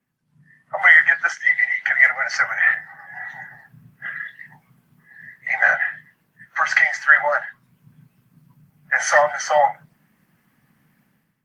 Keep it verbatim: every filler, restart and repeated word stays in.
I'm gonna get this D V D. Can I get a minute seven? Amen. First Kings three one. And song to song.